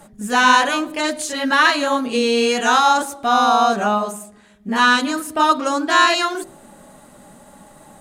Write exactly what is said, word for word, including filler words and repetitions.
Za rękę trzymają i roz po roz na nią spoglądają.